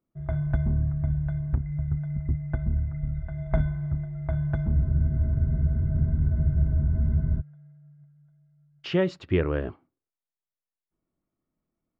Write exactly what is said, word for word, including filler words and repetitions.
Часть первая.